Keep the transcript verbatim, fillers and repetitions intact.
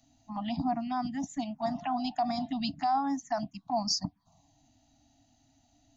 Alejo Hernández se encuentra únicamente ubicado en Santiponce.